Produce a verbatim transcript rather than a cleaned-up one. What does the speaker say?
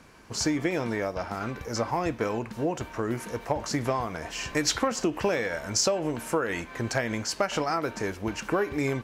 C V on the other hand is a high build waterproof epoxy varnish. It's crystal clear and solvent free, containing special additives which greatly improve